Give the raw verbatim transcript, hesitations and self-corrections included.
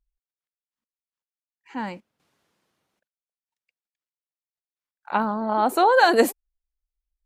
はい。ああ、そうなんです。